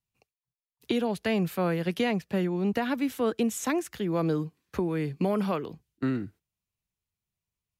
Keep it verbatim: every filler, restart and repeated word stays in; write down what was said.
etårsdagen for øh, regeringsperioden, der har vi fået en sangskriver med på øh, morgenholdet. Mm.